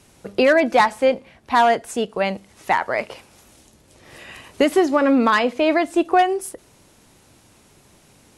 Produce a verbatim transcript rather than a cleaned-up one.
Iridescent palette sequin fabric. This is one of my favorite sequins.